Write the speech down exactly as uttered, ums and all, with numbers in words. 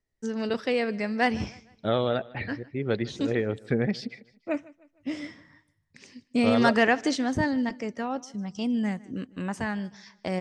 ملوخية بالجمبري. اه لا غريبة دي شوية بس ماشي. يعني اه ما لا. جربتش مثلا انك تقعد في مكان م- مثلا